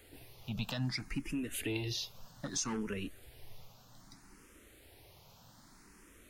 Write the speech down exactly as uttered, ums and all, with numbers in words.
He begins repeating the phrase, "It's all right."